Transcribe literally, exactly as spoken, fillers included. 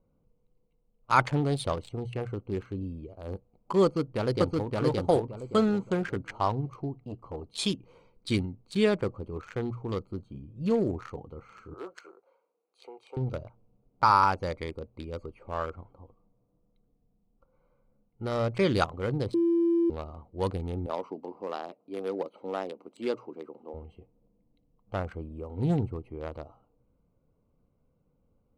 阿琛跟小星先是对视一眼，各自点了点头，点了点头，纷纷是长出一口气，紧接着可就伸出了自己右手的食指，轻轻的呀搭在这个碟子圈上头了。那这两个人的啊，我给您描述不出来，因为我从来也不接触这种东西。但是莹莹就觉得